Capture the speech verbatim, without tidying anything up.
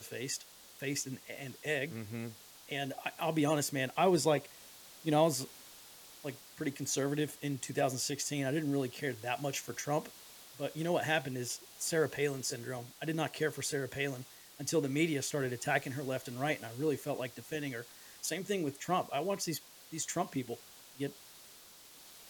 faced, faced and, and egg. Mm-hmm. And I, I'll be honest, man, I was like, you know, I was like pretty conservative in two thousand sixteen. I didn't really care that much for Trump. But you know what happened is Sarah Palin syndrome. I did not care for Sarah Palin until the media started attacking her left and right, and I really felt like defending her. Same thing with Trump. I watch these these Trump people get